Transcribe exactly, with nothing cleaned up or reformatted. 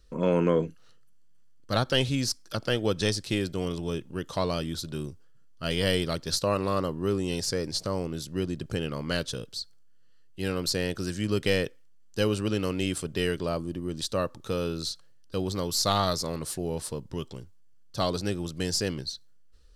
I don't know. But I think he's. I think what Jason Kidd is doing is what Rick Carlisle used to do. Like, hey, like the starting lineup really ain't set in stone. It's really dependent on matchups. You know what I'm saying? Because if you look at, there was really no need for Derek Lively to really start because there was no size on the floor for Brooklyn. Tallest nigga was Ben Simmons.